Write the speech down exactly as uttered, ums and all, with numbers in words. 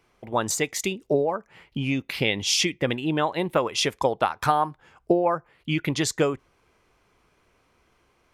one sixty, or you can shoot them an email, info at shift gold dot com, or you can just go